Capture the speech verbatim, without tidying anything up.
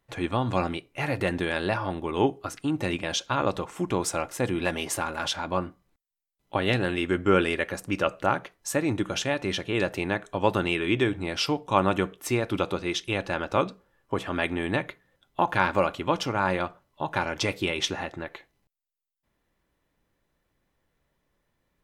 hogy van valami eredendően lehangoló az intelligens állatok futószalag-szerű lemészállásában. A jelenlévő bőrlérek ezt vitatták, szerintük a sertések életének a vadon élő időknél sokkal nagyobb céltudatot és értelmet ad, hogyha megnőnek, akár valaki vacsorája, akár a Jackie-e is lehetnek.